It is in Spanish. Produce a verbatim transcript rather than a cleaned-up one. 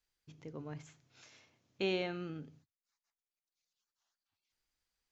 ¿Viste cómo es? Em,